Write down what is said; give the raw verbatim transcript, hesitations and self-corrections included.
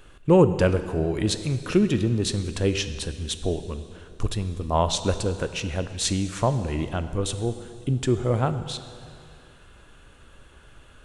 "Lord Delacour is included in this invitation," said Miss Portman, putting the last letter that she had received from Lady Anne Percival into her hands.